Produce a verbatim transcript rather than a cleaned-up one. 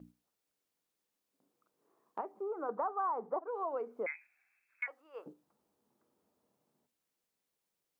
Афина, давай, здоровайся.